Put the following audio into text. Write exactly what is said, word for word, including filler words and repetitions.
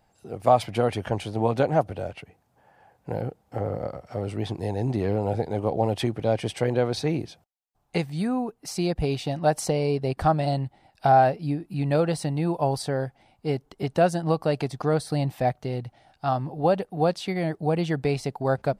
The vast majority of countries in the world don't have podiatry. You know, uh, I was recently in India, and I think they've got one or two podiatrists trained overseas. If you see a patient, let's say they come in, uh, you you notice a new ulcer, it it doesn't look like it's grossly infected. Um, what what's your what is your basic workup